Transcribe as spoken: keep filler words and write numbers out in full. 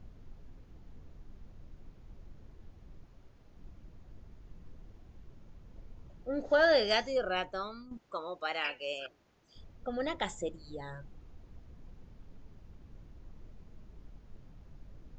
Un juego de gato y ratón como para que... Como una cacería.